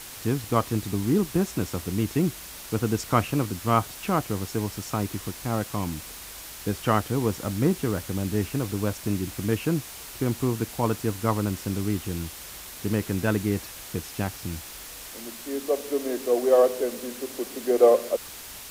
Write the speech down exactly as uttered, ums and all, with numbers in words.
Representatives got into the real business of the meeting with a discussion of the draft charter of a civil society for CARICOM. This charter was a major recommendation of the West Indian Commission to improve the quality of governance in the region. Jamaican Delegate Fitz Jackson. In the case of Jamaica, we are attempting to put together a